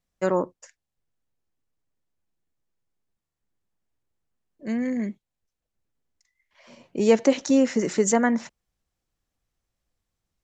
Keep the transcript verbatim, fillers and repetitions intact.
اختيارات. امم هي بتحكي في, في زمن